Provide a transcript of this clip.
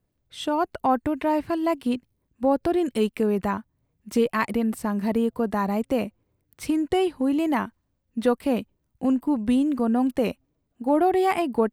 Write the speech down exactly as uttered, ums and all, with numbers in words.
ᱥᱚᱛ ᱚᱴᱚ ᱰᱨᱟᱭᱵᱷᱟᱨ ᱞᱟᱹᱜᱤᱫ ᱵᱚᱛᱚᱨᱤᱧ ᱟᱹᱭᱠᱟᱹᱣ ᱮᱫᱟ ᱡᱮ ᱟᱡᱨᱮᱱ ᱥᱟᱸᱜᱷᱟᱨᱤᱭᱟᱹ ᱠᱚ ᱫᱟᱨᱟᱭᱛᱮ ᱪᱷᱤᱱᱛᱟᱹᱭ ᱦᱩᱭ ᱞᱮᱱᱟ ᱡᱚᱠᱷᱮᱡ ᱩᱱᱠᱩ ᱵᱤᱱ ᱜᱚᱱᱚᱝᱛᱮ ᱜᱚᱲᱚ ᱨᱮᱭᱟᱜ ᱮ ᱜᱚᱴᱟ